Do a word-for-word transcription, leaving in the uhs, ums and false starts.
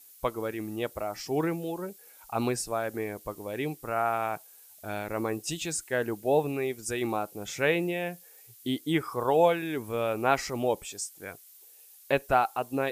поговорим не про шуры-муры, а мы с вами поговорим про э, романтическое, любовные взаимоотношения и их роль в нашем обществе. Это одна